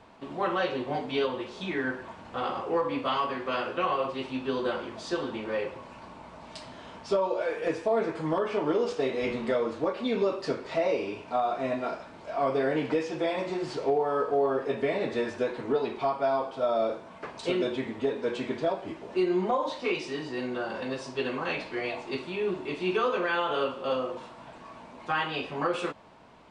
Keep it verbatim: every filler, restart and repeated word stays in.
more likely won't be able to hear uh, or be bothered by the dogs if you build out your facility right. So uh, as far as a commercial real estate agent goes, what can you look to pay, uh, and uh, are there any disadvantages or, or advantages that could really pop out uh, so in, that you could get that you could tell people? In most cases, and uh, and this has been in my experience, if you if you go the route of, of finding a commercial